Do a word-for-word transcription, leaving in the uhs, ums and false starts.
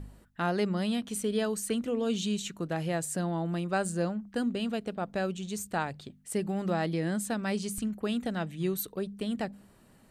A Alemanha, que seria o centro logístico da reação a uma invasão, também vai ter papel de destaque. Segundo a aliança, mais de cinquenta navios, oitenta